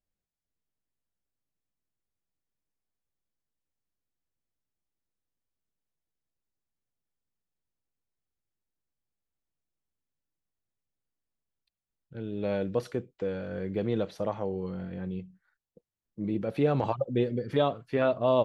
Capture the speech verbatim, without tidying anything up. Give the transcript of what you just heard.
ال- الباسكت آه، جميلة بصراحة، ويعني بيبقى فيها مهارة، بيبقى فيها فيها اه